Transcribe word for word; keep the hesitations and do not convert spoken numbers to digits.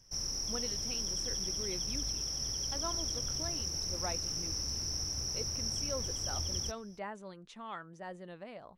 When it attains a certain degree of beauty, has almost a claim to the right of nudity. It conceals itself in its own dazzling charms as in a veil,